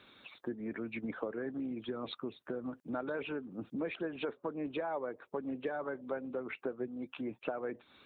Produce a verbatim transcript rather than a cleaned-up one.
z tymi ludźmi chorymi i w związku z tym należy myśleć, że w poniedziałek, w poniedziałek będą już te wyniki całej